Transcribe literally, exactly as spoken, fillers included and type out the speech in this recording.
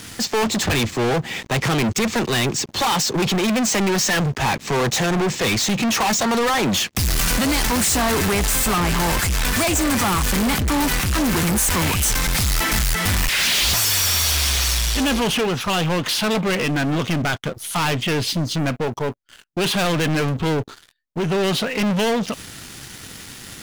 four to twenty-four. They come in different lengths, plus we can even send you a sample pack for a returnable fee so you can try some of the range. The Netball Show with Flyhawk, raising the bar for netball and women's sport. The Netball Show with Flyhawk, celebrating and looking back at five years since the Netball Cup was held in Liverpool, with those involved